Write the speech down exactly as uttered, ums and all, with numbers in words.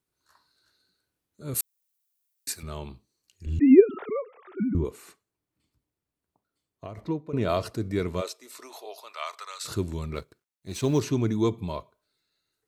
se naam leegloof. Hardklop aan die agterdeur was die vroegoggend harder as gewoonlik en sommer so met die oopmaak.